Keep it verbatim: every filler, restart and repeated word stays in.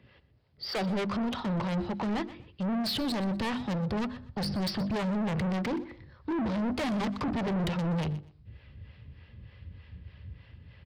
চহৰখনত সংঘৰ্ষকৰা ইঞ্চ জনতাৰ শব্দ ওচৰ চাপি অহাৰ লগে লগে মোৰ ভয়তে হাত কঁপিবলৈ ধৰিলে।